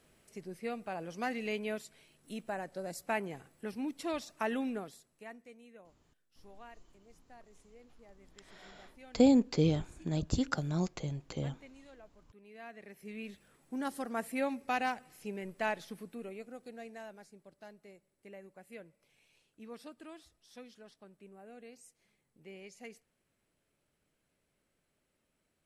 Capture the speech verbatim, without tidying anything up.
institución para los madrileños y para toda España. Los muchos alumnos que han tenido su hogar en esta residencia desde su fundación Тэ Эн Тэ, найти канал Тэ Эн Тэ. Han tenido la oportunidad de recibir una formación para cimentar su futuro. Yo creo que no hay nada más importante que la educación. Y vosotros sois los continuadores de esa historia.